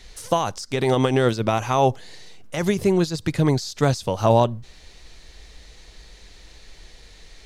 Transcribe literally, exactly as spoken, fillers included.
thoughts getting on my nerves about how everything was just becoming stressful, how I'd